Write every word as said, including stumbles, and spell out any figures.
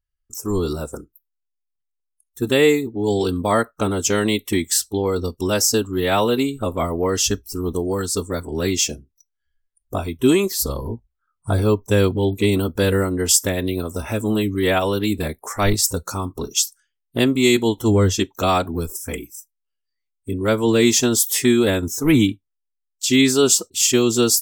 through eleven. Today, we'll embark on a journey to explore the blessed reality of our worship through the words of Revelation. By doing so, I hope that we'll gain a better understanding of the heavenly reality that Christ accomplished and be able to worship God with faith. In Revelations two and three, Jesus shows us